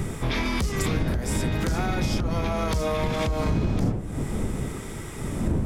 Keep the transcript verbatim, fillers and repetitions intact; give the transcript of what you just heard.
Твой Костик прошел.